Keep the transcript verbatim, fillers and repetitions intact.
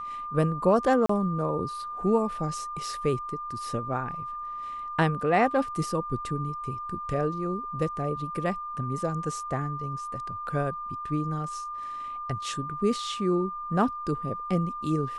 when God alone knows who of us is fated to survive. I'm glad of this opportunity to tell you that I regret the misunderstandings that occurred between us and should wish you not to have any ill